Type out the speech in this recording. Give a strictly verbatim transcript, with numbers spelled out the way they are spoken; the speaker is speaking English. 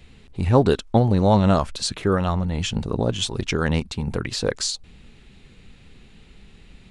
He held it only long enough to secure a nomination to the legislature in eighteen thirty-six.